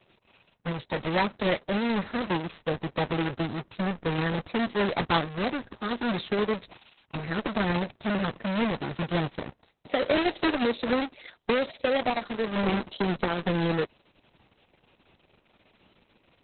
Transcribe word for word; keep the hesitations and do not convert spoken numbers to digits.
As the director, Aaron Hovey, spoke with W B E P Brianna Tinsley about what is causing the shortage and how the government can help communities address it. So in the state of Michigan, we're still about one hundred nineteen thousand units